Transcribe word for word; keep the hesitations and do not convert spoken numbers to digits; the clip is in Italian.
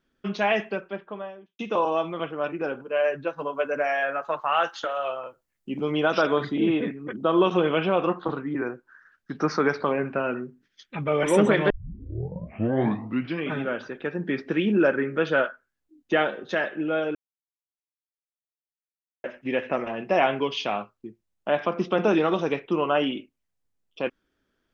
concetto e per come è uscito a me faceva ridere pure già solo vedere la sua faccia illuminata così, non lo so, mi faceva troppo ridere, piuttosto che spaventarmi. Vabbè, Ma questo comunque sono... due generi eh, diversi, perché ad esempio il thriller invece ti ha- cioè, il- direttamente è angosciarti, è farti spaventare di una cosa che tu non hai, cioè,